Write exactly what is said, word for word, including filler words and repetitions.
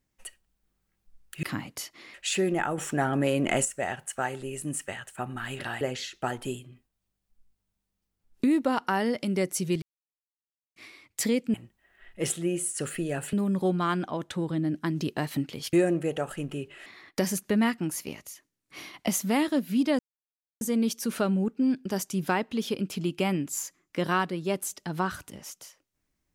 Schöne Aufnahme in S W R zwei lesenswert von Mayra Lesch-Baldin. Überall in der Zivilisation treten es liest Sophia nun Romanautorinnen an die Öffentlichkeit. Hören wir doch in die. Das ist bemerkenswert. Es wäre widersinnig zu vermuten, dass die weibliche Intelligenz gerade jetzt erwacht ist.